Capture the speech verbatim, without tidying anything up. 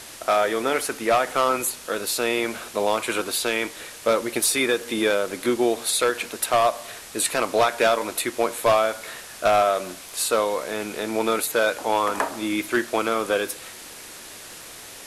Uh, you'll notice that the icons are the same, the launchers are the same, but we can see that the, uh, the Google search at the top is kind of blacked out on the two point five. Um, so, and, and we'll notice that on the three point oh that it's